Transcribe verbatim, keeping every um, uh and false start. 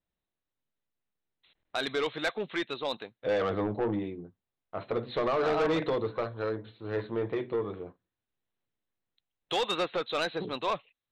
Ah, liberou filé com fritas ontem. É, mas eu não comi ainda. As tradicionais eu já ah, ganhei todas, tá? Já, já experimentei todas já. Todas as tradicionais você experimentou?